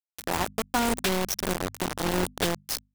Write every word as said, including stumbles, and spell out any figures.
Rapid ways to look at old books.